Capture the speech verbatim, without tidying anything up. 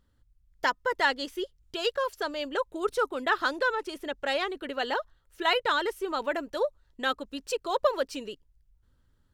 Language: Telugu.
తప్ప తాగేసి, టేకాఫ్ సమయంలో కూర్చోకుండా హంగామా చేసిన ప్రయాణికుడి వల్ల ఫ్లైట్ ఆలస్యం అవ్వడంతో నాకు పిచ్చి కోపం వచ్చింది.